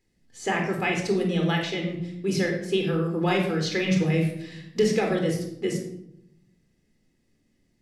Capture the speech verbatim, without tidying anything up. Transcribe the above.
sacrifice to win the election. We start see her, her wife, her estranged wife, discover this this